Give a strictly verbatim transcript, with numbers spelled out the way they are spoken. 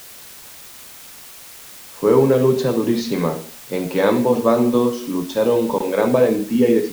Fue una lucha durísima, en que ambos bandos lucharon con gran valentía y decisión.